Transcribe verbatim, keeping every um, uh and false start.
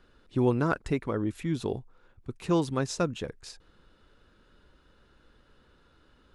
He will not take my refusal, but kills my subjects.